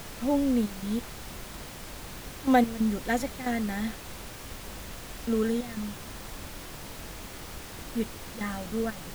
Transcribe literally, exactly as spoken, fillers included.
พรุ่งนี้มันมันหยุดราชการนะรู้หรือยังหยุดยาวด้วย